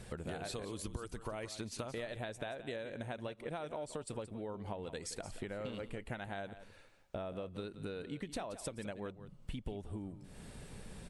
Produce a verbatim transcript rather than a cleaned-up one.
Yeah, so it was the birth of Christ and stuff? Yeah, it has that. Yeah, and it had like it had all sorts of like warm holiday stuff, you know? Mm. Like it kind of had uh, the, the, the... You could tell it's something that were people who...